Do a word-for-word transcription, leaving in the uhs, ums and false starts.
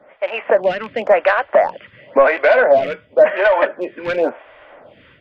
And he said, well, I don't think I got that. Well, he better have it. But, you know, when his